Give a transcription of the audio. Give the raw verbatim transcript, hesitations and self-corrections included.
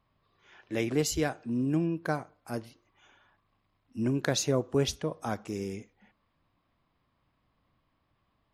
La Iglesia nunca, ha, nunca se ha opuesto a que